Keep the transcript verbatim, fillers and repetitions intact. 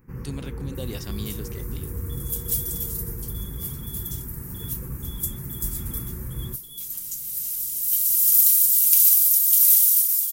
tú me recomendarías a mí de los que has leído?